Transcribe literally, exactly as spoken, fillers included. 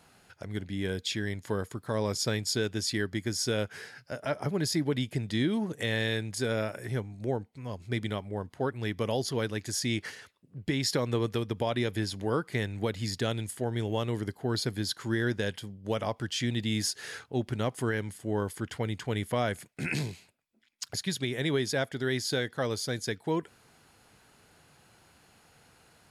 I'm going to be uh, cheering for for Carlos Sainz uh, this year because uh, I, I want to see what he can do, and uh, you know, more well, maybe not more importantly, but also I'd like to see, based on the, the the body of his work and what he's done in Formula One over the course of his career, that what opportunities open up for him for for twenty twenty-five. Excuse me. Anyways, after the race, uh, Carlos Sainz said, "Quote."